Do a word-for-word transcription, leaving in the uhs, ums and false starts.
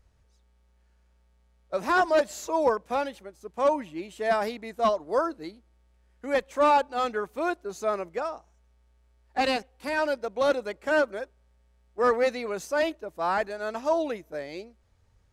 Of how much sore punishment, suppose ye, shall he be thought worthy, who hath trodden under foot the Son of God, and hath counted the blood of the covenant, wherewith he was sanctified, an unholy thing,